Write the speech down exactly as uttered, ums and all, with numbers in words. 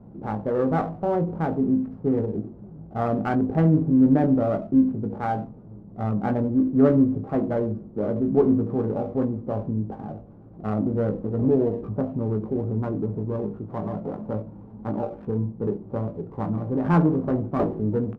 pad. There are about five pads in each series, um, and the pen can remember each of the pads, um, and then you, you only need to take those, uh, what you've recorded off when you start a new pad. Um, there's, a, there's a more professional recorder notebook as well, which we quite like. That's a, an option, but it's uh, it's quite nice, and it has all the same functions. And